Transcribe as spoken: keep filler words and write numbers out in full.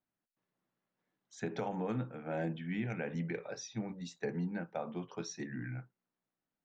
Cette hormone va induire la libération d'histamine par d'autres cellules.